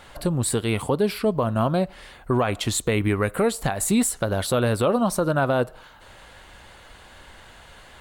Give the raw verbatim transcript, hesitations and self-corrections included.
موسیقی خودش رو با نام Righteous Baby Records تأسیس و در سال هزار و نهصد و نود